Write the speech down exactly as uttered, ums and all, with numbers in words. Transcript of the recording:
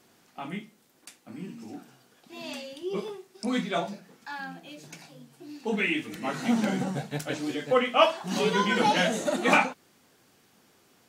Ami, Ami, go. Nee. Oh, hoe heet die dan? Um, even vergeten. Hoe ben je even? Maakt niet uit. Als je moet zeggen, Corrie, op! Dan doe je dat. Ja.